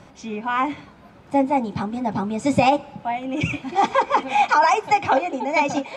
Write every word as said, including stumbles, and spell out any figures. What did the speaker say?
喜欢。站在你旁边的旁边是谁？欢迎你。好了，一直在考验你的耐心。